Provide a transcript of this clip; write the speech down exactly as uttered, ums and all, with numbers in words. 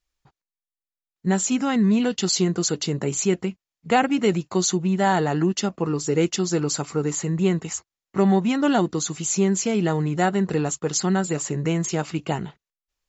Nacido en mil ochocientos ochenta y siete, Garvey dedicó su vida a la lucha por los derechos de los afrodescendientes, promoviendo la autosuficiencia y la unidad entre las personas de ascendencia africana.